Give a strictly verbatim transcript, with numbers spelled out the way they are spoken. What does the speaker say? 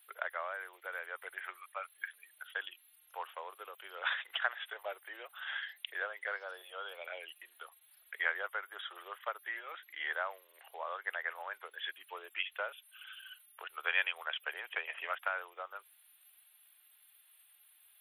acaba de debutar y había perdido unos partidos y dice, Feli, por favor te lo pido, gana este partido, que ya me encargaré yo de ganar el quinto. Y había perdido sus dos partidos y era un jugador que en aquel momento, en ese tipo de pistas, pues no tenía ninguna experiencia y encima estaba debutando en